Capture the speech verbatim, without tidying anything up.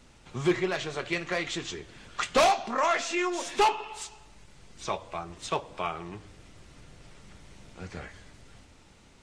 Wychyla się z okienka i krzyczy. Kto prosił... Stop! Co pan, co pan? A tak.